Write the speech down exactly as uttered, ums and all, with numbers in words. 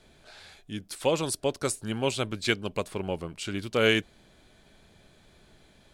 I tworząc podcast nie można być jednoplatformowym, czyli tutaj